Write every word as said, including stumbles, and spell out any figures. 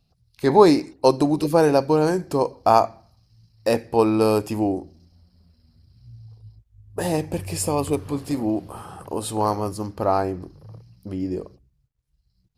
Che poi ho dovuto fare l'abbonamento a Apple T V. Eh, perché stava su Apple T V o su Amazon Prime Video.